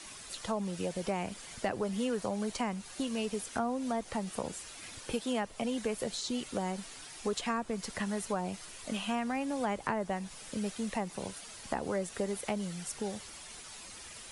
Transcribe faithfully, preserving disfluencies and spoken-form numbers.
told me the other day that when he was only ten, he made his own lead pencils, picking up any bits of sheet lead which happened to come his way, and hammering the lead out of them and making pencils that were as good as any in the school.